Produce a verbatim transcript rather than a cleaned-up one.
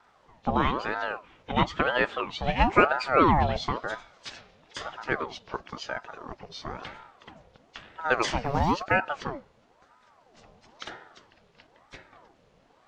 The lines are an excavator from Silicon Province really, really simple. Tables put this after the ripple side. Never think what is part of them.